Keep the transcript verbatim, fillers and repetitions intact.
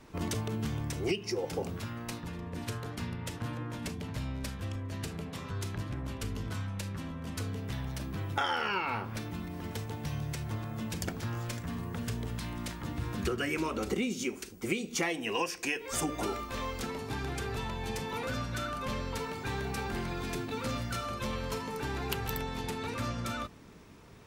Нічого. А! Додаємо до дріжджів дві чайні ложки цукру.